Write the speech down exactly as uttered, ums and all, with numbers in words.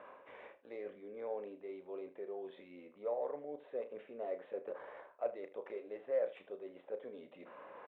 le riunioni dei volenterosi di Hormuz. Infine Hegseth ha detto che l'esercito degli Stati Uniti